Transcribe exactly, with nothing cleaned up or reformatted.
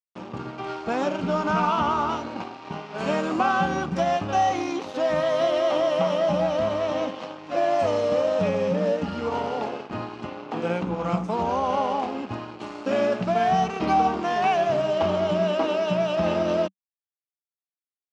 Perdonar el mal que te hice, que yo de corazón te perdoné.